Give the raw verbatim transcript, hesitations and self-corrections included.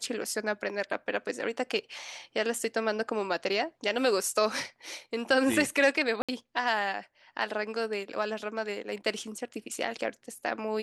mucha ilusión aprenderla, pero pues ahorita que ya la estoy tomando como materia, ya no me gustó. Entonces Sí. creo que me voy a, al rango de, o a la rama de la inteligencia artificial, que ahorita está muy